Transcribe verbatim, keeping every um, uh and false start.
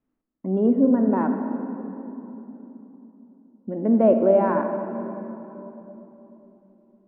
อันนี้คือมันแบบเหมือนเป็นเด็กเลยอ่ะ